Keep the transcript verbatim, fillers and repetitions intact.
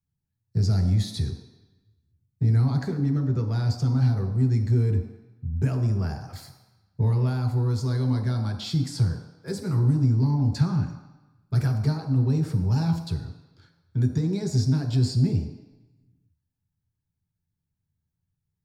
as I used to. You know, I couldn't remember the last time I had a really good belly laugh or a laugh where it's like, oh my God, my cheeks hurt. It's been a really long time. Like I've gotten away from laughter. And the thing is, it's not just me.